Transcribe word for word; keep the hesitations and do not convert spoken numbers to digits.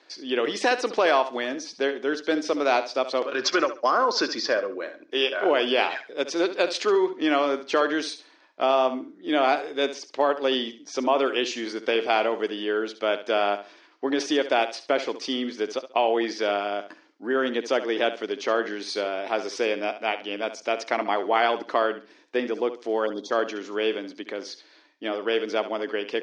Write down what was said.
You know, he's had some playoff wins. There, there's been some of that stuff. So, but it's been a while since he's had a win. It, yeah. Well, yeah, that's that's true. You know, the Chargers. Um, you know, that's partly some other issues that they've had over the years. But uh, we're going to see if that special teams that's always uh, rearing its ugly head for the Chargers uh, has a say in that, that game. That's that's kind of my wild card thing to look for in the Chargers-Ravens because, you know, the Ravens have one of the great kickers.